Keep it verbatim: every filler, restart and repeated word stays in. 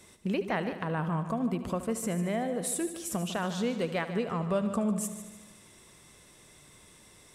Il est allé à la rencontre des professionnels, ceux qui sont chargés de garder en bonne condition